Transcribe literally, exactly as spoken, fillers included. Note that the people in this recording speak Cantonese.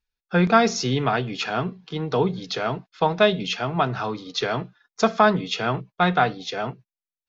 去街市買魚腸，見到姨丈，放低魚腸問候姨丈，執返魚腸，拜拜姨丈